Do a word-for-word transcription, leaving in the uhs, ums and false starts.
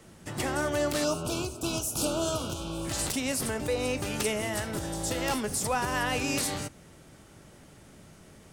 Will beat this tune. Just kiss me, baby, and tell me twice.